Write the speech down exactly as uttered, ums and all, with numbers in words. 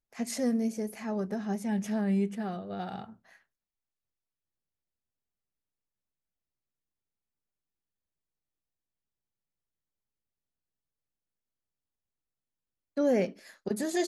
他吃的那些菜，我都好想尝一尝啊！对，我就是